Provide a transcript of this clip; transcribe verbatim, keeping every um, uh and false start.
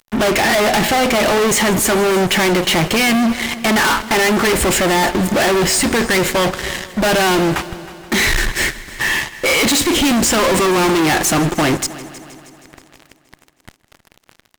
like I, I felt like I always had someone trying to check in, and I, and I'm grateful for that. I was super grateful, but um, it just became so overwhelming at some point.